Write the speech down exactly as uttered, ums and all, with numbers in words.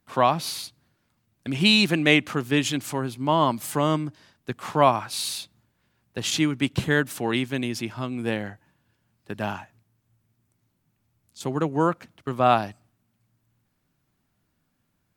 cross. I mean, he even made provision for his mom from the cross, that she would be cared for even as he hung there to die. So we're to work to provide.